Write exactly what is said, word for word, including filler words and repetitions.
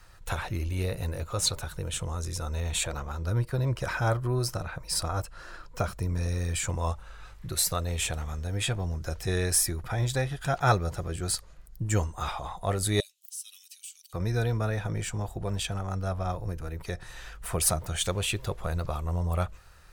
تحلیلی انعکاس را تقدیم شما عزیزان شنونده میکنیم که هر روز در همین ساعت تقدیم شما دوستان شنونده میشه با مدت سی و پنج دقیقه، البته به جز جمعه ها. آرزوی سلامتی و شادکامی داریم برای همه شما خوبان شنونده و امیدواریم که فرصت داشته باشید تا پایان برنامه ما را